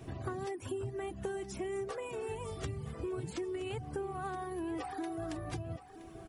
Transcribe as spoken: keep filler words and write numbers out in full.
आधी मैं तुझ में, मुझ में तो आधा।